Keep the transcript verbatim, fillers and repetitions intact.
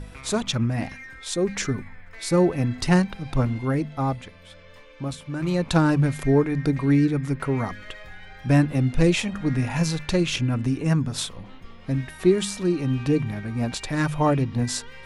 Such a man, so true, so intent upon great objects, must many a time have thwarted the greed of the corrupt, been impatient with the hesitation of the imbecile, and fiercely indignant against half-heartedness